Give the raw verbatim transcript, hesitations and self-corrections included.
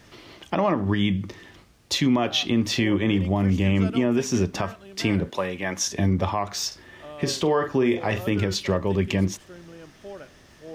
I don't want to read too much into any one game. You know, this is a tough team to play against, and the Hawks historically, I think, have struggled against